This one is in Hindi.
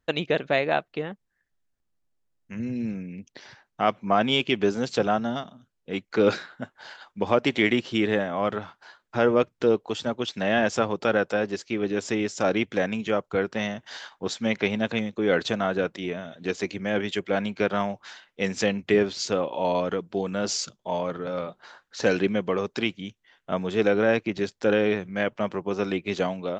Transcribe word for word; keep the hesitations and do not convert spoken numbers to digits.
तो नहीं कर पाएगा आपके यहाँ। हम्म। आप मानिए कि बिजनेस चलाना एक बहुत ही टेढ़ी खीर है, और हर वक्त कुछ ना कुछ नया ऐसा होता रहता है जिसकी वजह से ये सारी प्लानिंग जो आप करते हैं उसमें कहीं ना कहीं कोई अड़चन आ जाती है। जैसे कि मैं अभी जो प्लानिंग कर रहा हूँ, इंसेंटिव्स और बोनस और सैलरी में बढ़ोतरी की, अ, मुझे लग रहा है कि जिस तरह मैं अपना प्रपोजल लेके जाऊंगा